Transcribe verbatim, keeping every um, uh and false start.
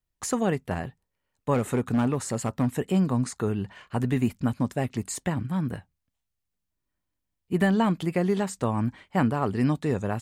också varit där, bara för att kunna låtsas att de för en gångs skull hade bevittnat något verkligt spännande. I den lantliga lilla stan hände aldrig något överraskande.